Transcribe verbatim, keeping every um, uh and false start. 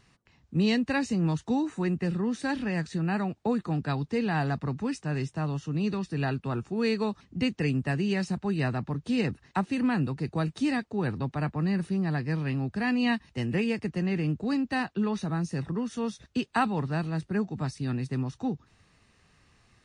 Mientras, en Moscú, fuentes rusas reaccionaron hoy con cautela a la propuesta de Estados Unidos del alto al fuego de treinta días apoyada por Kiev, afirmando que cualquier acuerdo para poner fin a la guerra en Ucrania tendría que tener en cuenta los avances rusos y abordar las preocupaciones de Moscú.